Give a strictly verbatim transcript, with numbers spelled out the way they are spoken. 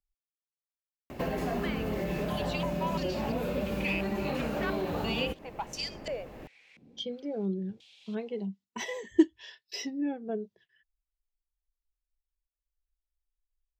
Kim diyor onu ya? Hangi laf? Bilmiyorum ben.